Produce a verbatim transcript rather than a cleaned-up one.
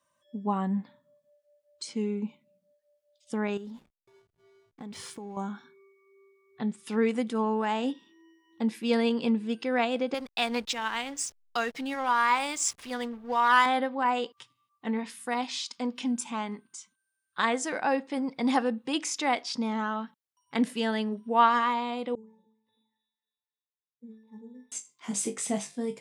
One, two, three, and four. And through the doorway, and feeling invigorated and energized, open your eyes, feeling wide awake and refreshed and content. Eyes are open and have a big stretch now, and feeling wide awake. Has successfully